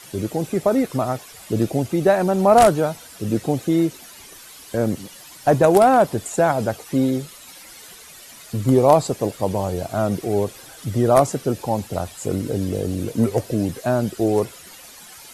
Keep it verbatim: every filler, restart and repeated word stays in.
بده يكون في فريق معك، بده يكون في دائما مراجع، بده يكون في أدوات تساعدك في دراسة القضايا and or دراسة الكونتراكتس العقود and or